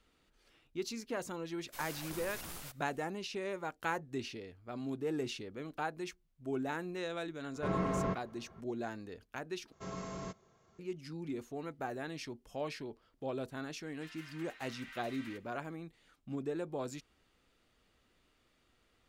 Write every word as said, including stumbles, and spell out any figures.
یه چیزی که اصلا راجبش عجیبه بدنشه و قدشه و مدلشه. ببین قدش بلنده ولی به نظر نمیرسه قدش بلنده. قدش یه جوریه، فرم بدنش و پاش و بالاتنش و اینا یه جور عجیب غریبیه. برای همین مدل بازی